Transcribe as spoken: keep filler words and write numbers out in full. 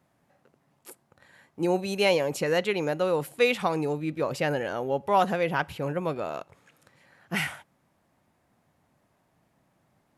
牛逼电影，且在这里面都有非常牛逼表现的人，我不知道他为啥评这么个，哎呀。